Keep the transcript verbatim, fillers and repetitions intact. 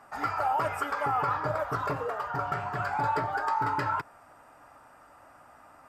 Cita-cita